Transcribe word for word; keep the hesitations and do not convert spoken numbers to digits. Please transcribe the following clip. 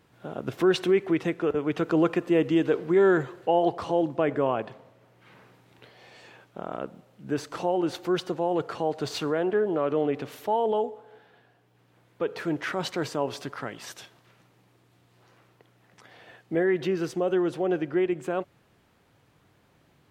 Uh, the first week we, take a, we took a look at the idea that we're all called by God. Uh, this call is first of all a call to surrender, not only to follow, but to entrust ourselves to Christ. Mary, Jesus' mother, was one of the great examples